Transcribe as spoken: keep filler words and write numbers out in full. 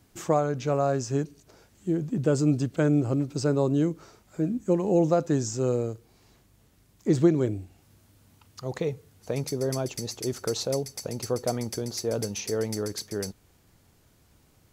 fragilize it. You, it doesn't depend one hundred percent on you. I mean, all, all that is uh, is win-win. Okay, thank you very much, Mister Yves Carcel. Thank you for coming to INSEAD and sharing your experience.